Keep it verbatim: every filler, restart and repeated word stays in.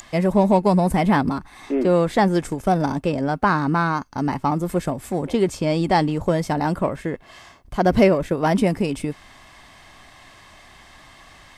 也是婚后共同财产嘛，就擅自处分了，给了爸妈啊买房子付首付。这个钱一旦离婚，小两口是他的配偶是完全可以去。